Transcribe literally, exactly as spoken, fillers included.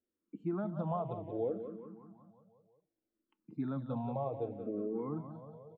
He left the motherboard. He left the motherboard